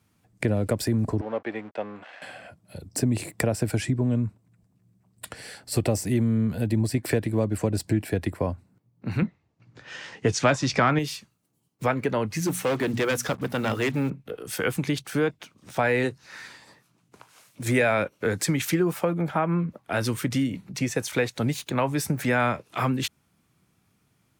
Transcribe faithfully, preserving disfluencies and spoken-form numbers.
Genau, da gab es eben Corona-bedingt dann äh, ziemlich krasse Verschiebungen, sodass eben äh, die Musik fertig war, bevor das Bild fertig war. Mhm. Jetzt weiß ich gar nicht, wann genau diese Folge, in der wir jetzt gerade miteinander reden, äh, veröffentlicht wird, weil wir äh, ziemlich viele Folgen haben. Also für die, die es jetzt vielleicht noch nicht genau wissen, wir haben nicht